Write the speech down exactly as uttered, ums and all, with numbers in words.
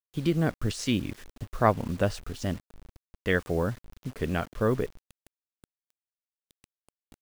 He did not perceive the problem thus presented. Therefore, he could not probe it.